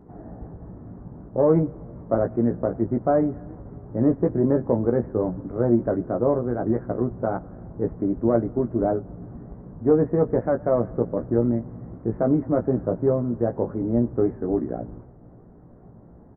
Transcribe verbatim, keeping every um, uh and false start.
Hoy, para quienes participáis en este primer congreso revitalizador de la vieja ruta espiritual y cultural, yo deseo que Jaca os proporcione esa misma sensación de acogimiento y seguridad.